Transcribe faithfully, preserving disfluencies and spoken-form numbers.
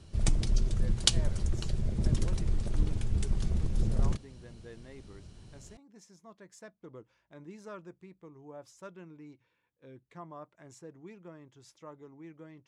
their parents and what it is doing to the people surrounding them, their neighbors, and saying this is not acceptable. And these are the people who have suddenly uh, come up and said, we're going to struggle, we're going